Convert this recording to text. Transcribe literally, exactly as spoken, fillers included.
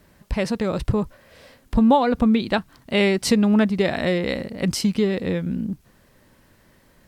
passer det også på, på mål og på meter øh, til nogle af de der øh, antikke øh,